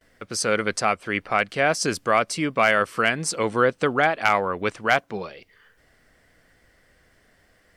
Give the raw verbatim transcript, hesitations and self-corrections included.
Episode of A Top three Podcast is brought to you by our friends over at The Rat Hour with Rat Boy.